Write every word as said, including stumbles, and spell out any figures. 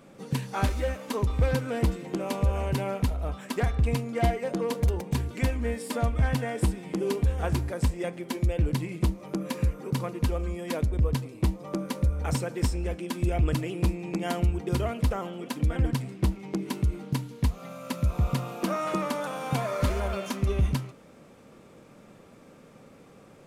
Aye, oh, baby, no, no, yakin, yeah, oh, oh. Give me some energy, oh. As you can see, I give you melody. Look on the dummy, oh, yeah, good body. As I sing, I give you harmony. And with the run down with the melody.